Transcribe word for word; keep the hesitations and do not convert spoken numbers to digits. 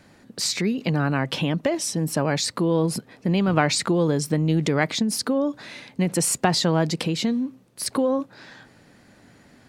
street and on our campus. And so our schools, the name of our school is the New Direction School, and it's a special education school.